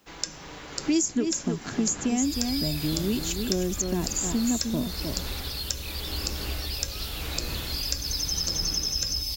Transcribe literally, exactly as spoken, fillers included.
Please look for Christian when you reach Girl Scouts Singapore.